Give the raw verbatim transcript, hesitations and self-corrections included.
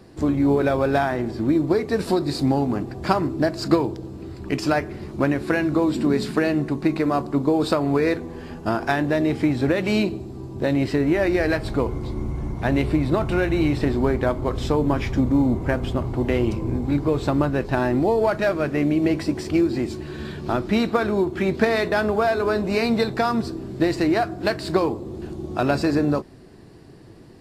You all our lives. We waited for this moment. Come, let's go. It's like when a friend goes to his friend to pick him up to go somewhere, uh, and then if he's ready, then he says, yeah, yeah, let's go. And if he's not ready, he says, wait, I've got so much to do, perhaps not today. We'll go some other time, or whatever. They may make excuses. Uh, people who prepare, done well, when the angel comes, they say, yeah, let's go. Allah says in the